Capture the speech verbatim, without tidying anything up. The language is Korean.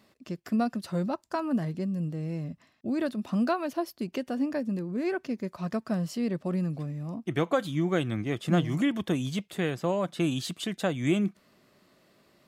이렇게 그만큼 절박감은 알겠는데 오히려 좀 반감을 살 수도 있겠다 생각이 드는데 왜 이렇게 과격한 시위를 벌이는 거예요? 몇 가지 이유가 있는 게요. 지난 네. 육 일부터 이집트에서 제이십칠 차 유엔